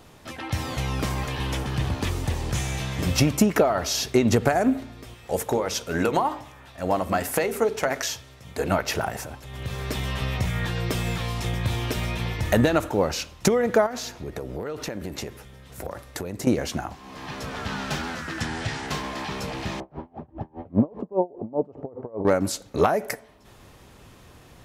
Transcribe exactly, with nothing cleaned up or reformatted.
G T cars in Japan, of course Le Mans, and one of my favorite tracks, the Nordschleife. And then of course touring cars with the World Championship for twenty years now. Multiple motorsport programs like